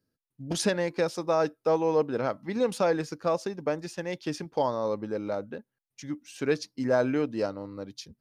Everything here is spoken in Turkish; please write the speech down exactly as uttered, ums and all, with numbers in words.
bu seneye kıyasla daha iddialı olabilir. Ha, Williams ailesi kalsaydı bence seneye kesin puan alabilirlerdi. Çünkü süreç ilerliyordu yani onlar için.